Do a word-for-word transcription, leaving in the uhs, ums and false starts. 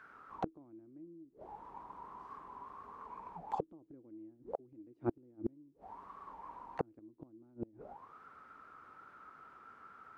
แต่ก่อนนะแม่งเขาตอบเร็วกว่านี้กูเห็นได้ชัดเลยอะแม่งต่างจากเมื่อก่อนมากเลย